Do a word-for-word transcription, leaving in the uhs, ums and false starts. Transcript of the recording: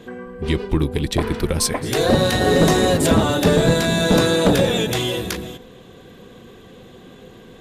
ఎప్పుడు గెలిచేది దురాశే.